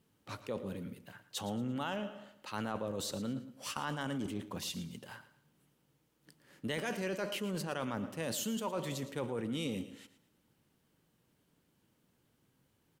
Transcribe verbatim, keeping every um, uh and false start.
바뀌어버립니다. 정말 바나바로서는 화나는 일일 것입니다. 내가 데려다 키운 사람한테 순서가 뒤집혀버리니